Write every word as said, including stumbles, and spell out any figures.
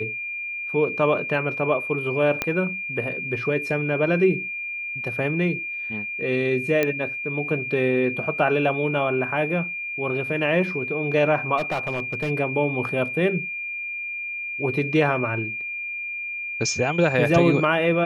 فوق طبق، تعمل طبق فول صغير كده به- بشوية سمنة بلدي، انت فاهمني. مم. إيه، زائد انك ممكن ت- تحط عليه ليمونة ولا حاجة ورغيفين عيش، وتقوم جاي رايح مقطع طماطمتين جنبهم وخيارتين، وتديها يا معلم. بس يا عم ده هيحتاج تزود معاه ايه بقى؟